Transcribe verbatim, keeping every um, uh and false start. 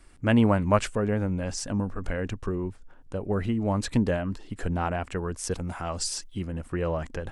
Many went much further than this and were prepared to prove that were he once condemned, he could not afterwards sit in the House, even if re-elected.